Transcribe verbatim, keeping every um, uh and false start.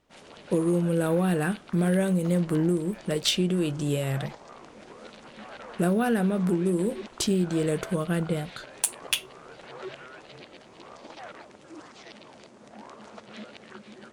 orumo lawala ma rangine bulu lacido i dyere. Lawala ma bulu tye i dye latwok adek.